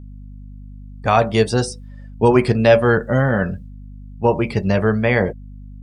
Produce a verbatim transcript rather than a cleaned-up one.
God gives us what we could never earn, what we could never merit.